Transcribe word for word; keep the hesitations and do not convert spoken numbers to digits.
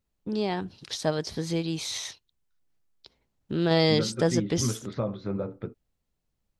Yeah, gostava de fazer isso. Mas Andar de estás a patins, mas pensar. gostávamos de andar de patins.